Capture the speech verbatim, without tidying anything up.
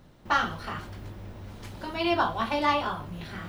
เปล่าค่ะก็ไม่ได้บอกว่าให้ไล่ออกนี่ค่ะ